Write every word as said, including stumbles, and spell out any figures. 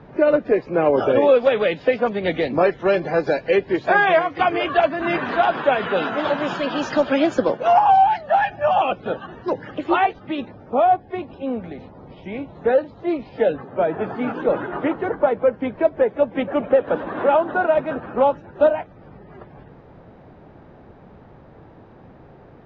Politics nowadays. No, wait, wait, say something again. My friend has an eighty-something... Hey, how come he doesn't need subtitles? Well, obviously he's comprehensible. No, I'm not. Look, if you... I speak perfect English. She sells seashells by the seashore. Peter Piper, pick a peck of pickled peppers. Round the ragged rocks, the ragged...